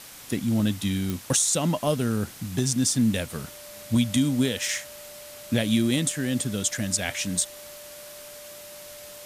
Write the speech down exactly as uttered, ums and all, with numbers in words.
that you want to do or some other business endeavor, we do wish that you enter into those transactions